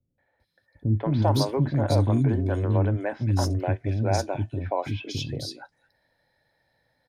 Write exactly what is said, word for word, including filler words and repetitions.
De sammanvuxna ögonbrynen var det mest anmärkningsvärda i fars utseende.